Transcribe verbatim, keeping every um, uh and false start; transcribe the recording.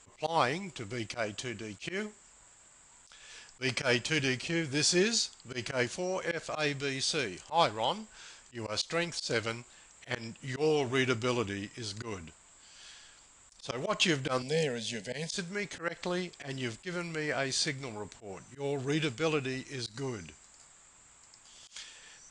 applying to V K two D Q. V K two D Q, this is V K four F A B C. Hi Ron, you are strength seven and your readability is good. So what you've done there is you've answered me correctly and you've given me a signal report. Your readability is good.